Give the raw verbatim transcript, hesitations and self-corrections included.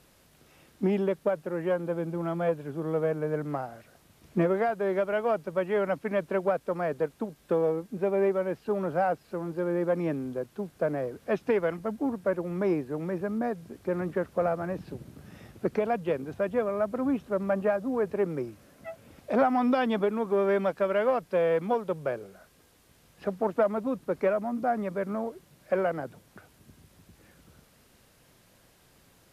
millequattrocentoventuno metri sul livello del mare. Nevegate di Capracotta facevano fino a tre quattro metri, tutto, non si vedeva nessuno sasso, non si vedeva niente, tutta neve. E stavano pure per un mese, un mese e mezzo che non circolava nessuno, perché la gente faceva la provvista per mangiare due o tre mesi. E la montagna per noi che vivevamo a Capracotta è molto bella, sopportiamo tutto perché la montagna per noi è la natura.